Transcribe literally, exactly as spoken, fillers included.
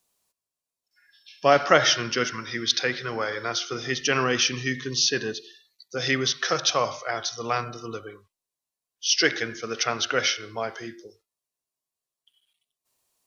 By oppression and judgment he was taken away, and as for his generation, who considered that he was cut off out of the land of the living, stricken for the transgression of my people.